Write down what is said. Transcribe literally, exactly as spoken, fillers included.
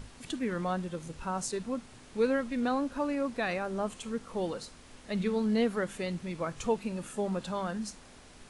To be reminded of the past, Edward. Whether it be melancholy or gay, I love to recall it, and you will never offend me by talking of former times.